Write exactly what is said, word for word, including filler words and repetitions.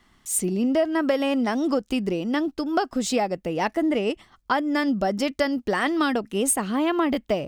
ಸಿಲಿಂಡರ್‌ನ ಬೆಲೆ ನಂಗ್ ಗೊತ್ತಿದ್ರೆ ನಂಗ್ ತುಂಬಾ ಖುಷಿ ಆಗತ್ತೆ ಯಾಕಂದ್ರೆ ಅದ್ ನನ್ ಬಜೆಟ್ ಅನ್ ಪ್ಲಾನ್ ಮಾಡೋಕೆ ಸಹಾಯ ಮಾಡತ್ತೆ.